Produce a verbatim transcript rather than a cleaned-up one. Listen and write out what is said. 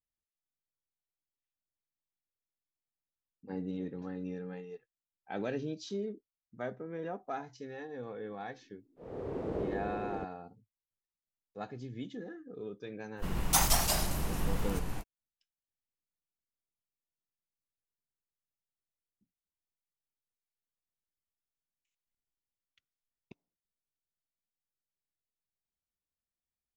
Maneiro, maneiro, maneiro. Agora a gente vai para a melhor parte, né? Eu, eu acho, que é a placa de vídeo, né? Ou eu tô enganado? Tá faltando.